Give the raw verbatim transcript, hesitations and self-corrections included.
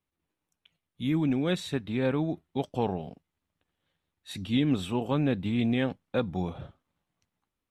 Yiwen n wass ad d-yarew uqerru, seg yimeẓẓuɣen ad d-yini abbuh.